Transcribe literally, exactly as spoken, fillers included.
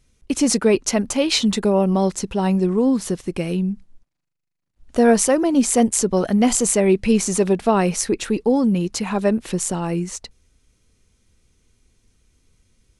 It is a great temptation to go on multiplying the rules of the game. There are so many sensible and necessary pieces of advice which we all need to have emphasized.